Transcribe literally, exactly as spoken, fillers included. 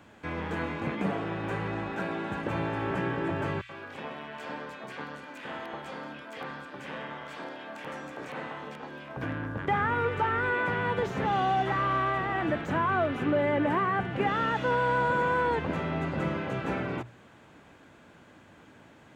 Down by the shoreline, the townsmen have gathered.